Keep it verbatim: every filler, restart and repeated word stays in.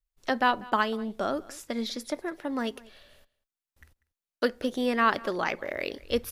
about buying books that is just different from like like picking it out at the library. It's